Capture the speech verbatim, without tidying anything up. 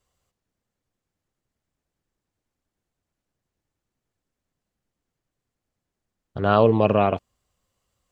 انا اول مرة اعرف.